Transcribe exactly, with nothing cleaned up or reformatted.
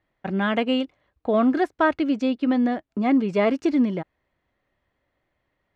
കർണാടകയിൽ കോൺഗ്രസ് പാർട്ടി വിജയിക്കുമെന്ന് ഞാൻ വിചാരിച്ചിരുന്നില്ല.